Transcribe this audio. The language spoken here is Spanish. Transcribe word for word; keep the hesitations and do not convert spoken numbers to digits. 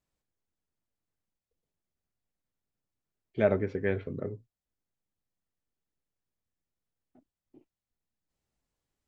Claro que sé que es el fantasma.